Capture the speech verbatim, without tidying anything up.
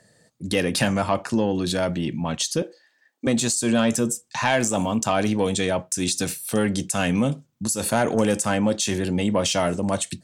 gereken ve haklı olacağı bir maçtı. Manchester United her zaman tarihi boyunca yaptığı işte Fergie time'ı bu sefer Ole time'a çevirmeyi başardı. Maç bitti.